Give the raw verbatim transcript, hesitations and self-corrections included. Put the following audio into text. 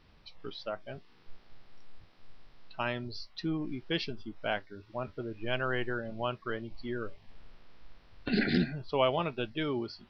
per second times two efficiency factors, one for the generator and one for any gearing. So what I wanted to do was